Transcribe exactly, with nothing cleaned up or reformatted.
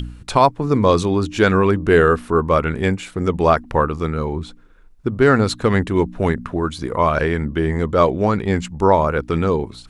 Top of the muzzle is generally bare for about an inch from the black part of the nose, the bareness coming to a point towards the eye and being about one inch broad at the nose.